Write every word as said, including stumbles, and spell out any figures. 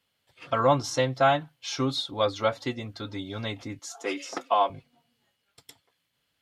Around the same time, Schultz was drafted into the United States Army.